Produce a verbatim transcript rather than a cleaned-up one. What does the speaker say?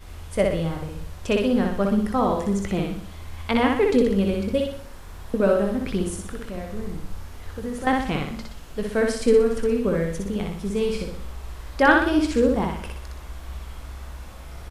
said the Abbé, taking up what he called his pen, and after dipping it into the ink, he wrote on a piece of prepared linen, with his left hand, the first two or three words of the accusation. Dantès drew back,